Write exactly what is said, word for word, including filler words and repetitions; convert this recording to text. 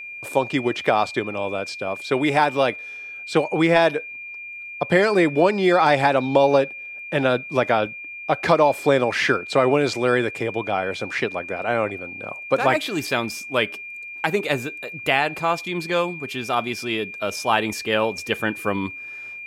funky witch costume and all that stuff. So we had like, so we had, apparently one year I had a mullet and a, like a, a cut-off flannel shirt. So I went as Larry the Cable Guy or some shit like that. I don't even know. But that like, actually sounds like, I think as dad costumes go, which is obviously a, a sliding scale, it's different from